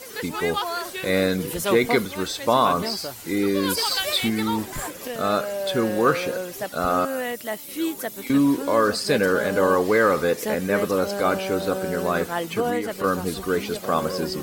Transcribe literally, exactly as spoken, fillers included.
people. And Jacob's response is to uh, to worship. Uh, you are a sinner and are aware of it, and nevertheless God shows up in your life to reaffirm his gracious promises.